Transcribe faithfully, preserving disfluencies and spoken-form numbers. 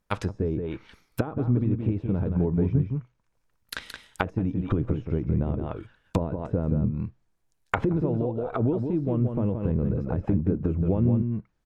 have to say, that was maybe the case when I had more vision. I'd say the equally frustrating now. But um, I think there's a lot. I will say one final thing on this. I think that there's one